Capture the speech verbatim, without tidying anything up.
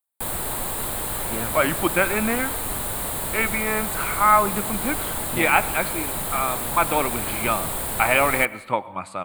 Yeah. Oh, you put that in there? It'd be an entirely different picture. Yeah, I actually, um, my daughter was young. I had already had this talk with my son.